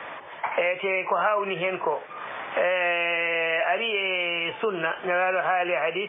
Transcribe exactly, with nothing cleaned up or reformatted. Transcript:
ete ko hawni hen ko ari e sunna nelaɗo haali hadis